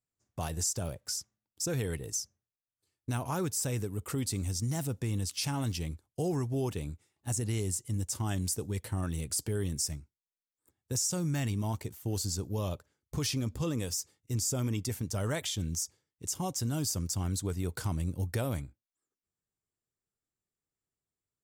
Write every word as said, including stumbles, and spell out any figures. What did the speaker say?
by the Stoics. So here it is. Now, I would say that recruiting has never been as challenging or rewarding as it is in the times that we're currently experiencing. There's so many market forces at work, pushing and pulling us in so many different directions, it's hard to know sometimes whether you're coming or going.